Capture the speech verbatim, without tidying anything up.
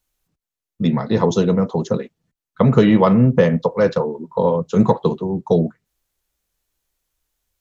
連埋啲口水咁樣吐出嚟。咁佢揾病毒咧就個準確度都高嘅。